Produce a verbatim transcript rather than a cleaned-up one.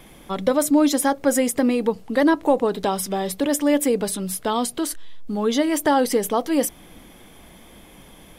Ar Davas muižas atpazīstamību, gan apkopotu tās vēstures liecības un stāstus, muiža iestājusies Latvijas